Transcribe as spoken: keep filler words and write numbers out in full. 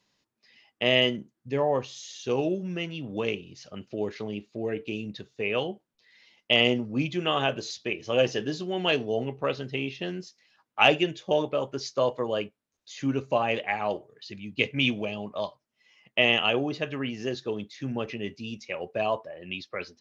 And there are so many ways, unfortunately, for a game to fail. And we do not have the space. Like I said, this is one of my longer presentations. I can talk about this stuff for like two to five hours if you get me wound up. And I always have to resist going too much into detail about that in these presentations.